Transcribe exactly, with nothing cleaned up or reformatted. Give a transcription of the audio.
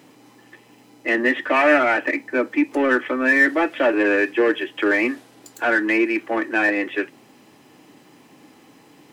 And this car, I think uh, people are familiar about side of Georgia's terrain, one hundred eighty point nine inches